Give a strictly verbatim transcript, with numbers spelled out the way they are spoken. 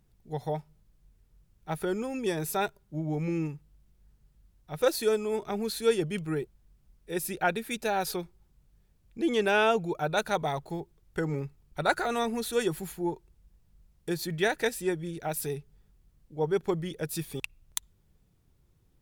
wɔ hɔ. Afanu mmiɛnsa wowɔ mu. Afasu no ahosuo yɛ bibire. Esi ade fitaa so. Ne nyinaa gu adaka baako pɛ mu. Adaka no ahosuo yɛ fufuo. Esudua kɛseɛ bi ase wɔ bepɔ bi atifi.